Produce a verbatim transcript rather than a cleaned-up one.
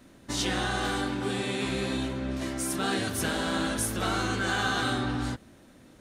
Свое царство нам